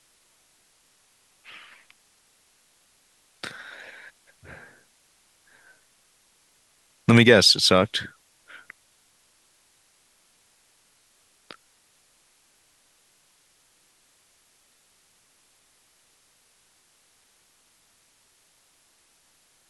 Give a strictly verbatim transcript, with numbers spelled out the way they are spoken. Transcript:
Let me guess, it sucked.